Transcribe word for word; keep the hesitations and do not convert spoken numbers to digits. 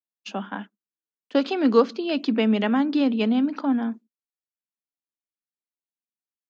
شوهر: تو که میگفتی یکی بمیره من گریه نمی کنم.